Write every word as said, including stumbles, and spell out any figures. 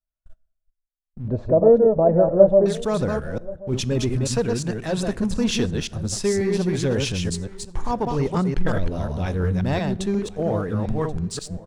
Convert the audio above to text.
discovered by her illustrious brother, which may be considered as the completion of a series of exertions probably unparalleled either in magnitude or importance.